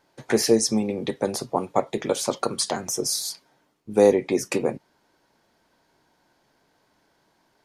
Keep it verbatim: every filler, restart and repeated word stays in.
The precise meaning depends upon particular circumstances where it is given.